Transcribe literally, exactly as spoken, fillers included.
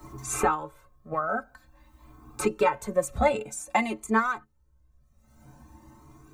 self-work to get to this place. And it's not